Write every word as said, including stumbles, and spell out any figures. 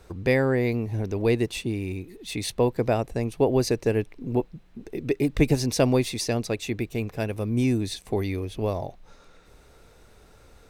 bearing, the way that she she spoke about things? What was it that it, what, it, because in some ways she sounds like she became kind of a muse for you as well.